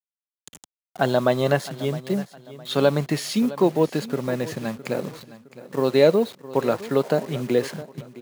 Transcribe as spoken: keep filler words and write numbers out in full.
A la mañana siguiente, solamente cinco botes permanecen anclados, rodeados por la flota inglesa.